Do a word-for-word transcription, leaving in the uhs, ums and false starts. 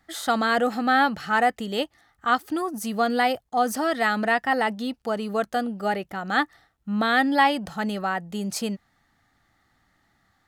समारोहमा भारतीले आफ्नो जीवनलाई अझ राम्राका लागि परिवर्तन गरेकामा मानलाई धन्यवाद दिन्छिन्।